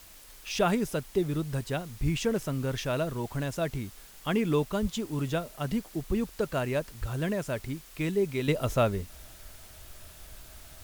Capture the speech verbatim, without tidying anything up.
शाही सत्तेविरुद्धच्या भीषण संघर्षाला रोखण्यासाठी आणि लोकांची ऊर्जा अधिक उपयुक्त कार्यात घालण्यासाठी केले गेले असावे.